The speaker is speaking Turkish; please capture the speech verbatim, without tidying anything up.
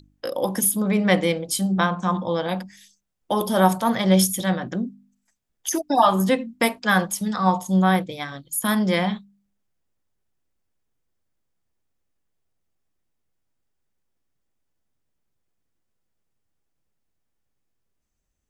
O kısmı bilmediğim için ben tam olarak o taraftan eleştiremedim. Çok azıcık beklentimin altındaydı yani. Sence?